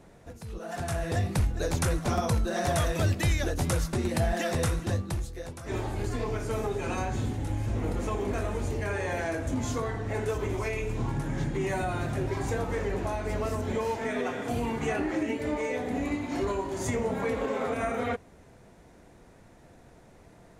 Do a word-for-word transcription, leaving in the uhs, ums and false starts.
Let's play, let's drink all day, let's misbehave, let loose get... Yo estoy empezando en el garage, empezó a buscar la música de Too Short, N W A, y uh, el mixeo que mi papá, mi hermano vio, que era la cumbia, el merengue, lo que hicimos fue lograr